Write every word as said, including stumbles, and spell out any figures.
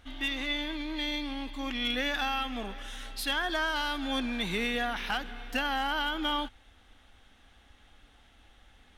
من كل أمر سلام هي حتى مطلع